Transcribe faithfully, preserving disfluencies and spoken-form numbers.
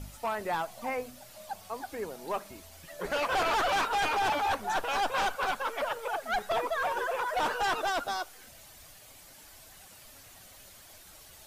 find out, hey, I'm feeling lucky.